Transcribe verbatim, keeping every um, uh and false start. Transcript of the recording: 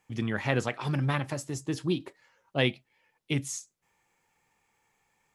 in your head is like, oh, I'm going to manifest this this week. Like it's,